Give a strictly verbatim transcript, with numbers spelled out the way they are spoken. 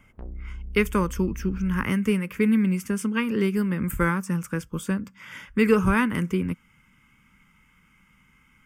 Efter år to tusind har andelen af kvindelige ministre som regel ligget mellem fyrre til halvtreds procent, hvilket er højere end andelen af